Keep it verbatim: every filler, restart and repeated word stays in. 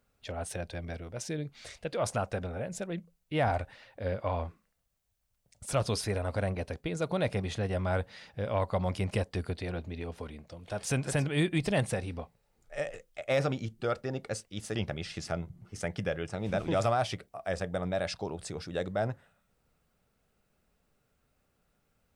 családszerető emberről beszélünk. Tehát ő azt látta ebben a rendszerben, hogy jár a stratoszférának a rengeteg pénz, akkor nekem is legyen már alkalmanként kettő kötőjel öt millió forintom. Tehát szerintem ő, ő itt rendszerhiba. Ez, ami itt történik, ez így szerintem is, hiszen, hiszen kiderült minden. Ugye az a másik ezekben a meres korrupciós ügyekben,